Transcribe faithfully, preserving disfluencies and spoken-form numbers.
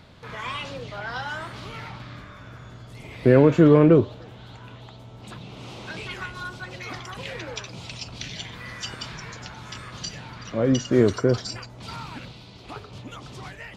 Dang, bro. Then what you gonna do? Why you still cussing?